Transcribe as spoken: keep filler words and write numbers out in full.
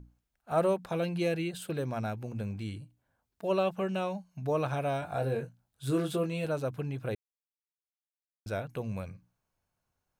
आरब फालांगियारि सुलेमानआ बुंदों दि पलाफोरनाव बलहारा आरो जुर्ज़नि राजाफोरनिफ्रायबो गोबां हानजा दंमोन।